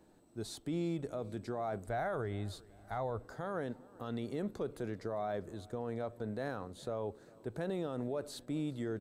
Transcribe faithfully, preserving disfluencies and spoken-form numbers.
the speed of the drive varies, our current on the input to the drive is going up and down. So depending on what speed you're